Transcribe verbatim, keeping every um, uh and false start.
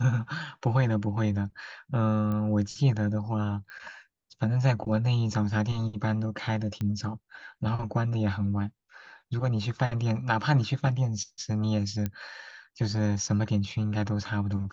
不会的，不会的。嗯、我记得的话，反正在国内早茶店一般都开的挺早，然后关的也很晚。如果你去饭店，哪怕你去饭店吃，你也是，就是什么点去应该都差不多。